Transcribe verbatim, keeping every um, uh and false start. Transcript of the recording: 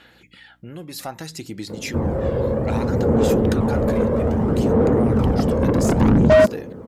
Но без фантастики, без ничего. А она там несет конкретный пункт про то, что это сатанисты.